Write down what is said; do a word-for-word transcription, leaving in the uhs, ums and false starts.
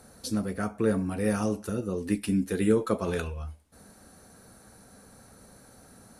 És navegable amb marea alta del dic interior cap a l'Elba.